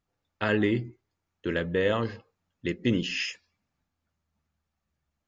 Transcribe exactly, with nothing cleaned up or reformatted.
Allée de la Berge Les Péniches